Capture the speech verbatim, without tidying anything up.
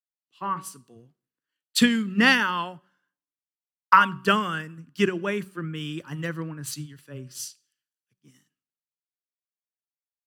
possible, to now, I'm done, get away from me, I never want to see your face again.